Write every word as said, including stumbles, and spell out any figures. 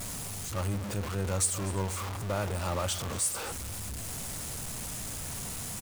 شاهین طبق دستور گفت بله همش درسته.